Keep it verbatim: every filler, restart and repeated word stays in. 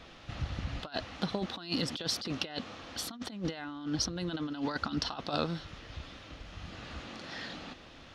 But the whole point is just to get something down, something that I'm going to work on top of.